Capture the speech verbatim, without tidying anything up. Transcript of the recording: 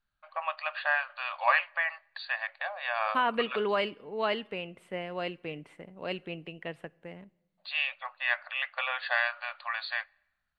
का मतलब शायद ऑयल पेंट से है क्या, या हाँ बिल्कुल, मतलब? ऑयल ऑयल पेंट से है, ऑयल पेंट से ऑयल पेंटिंग कर सकते हैं। जी, क्योंकि एक्रिलिक कलर शायद थोड़े से